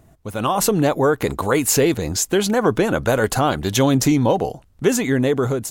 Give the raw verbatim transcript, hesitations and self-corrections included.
With an awesome network and great savings, there's never been a better time to join T-Mobile. Visit your neighborhood's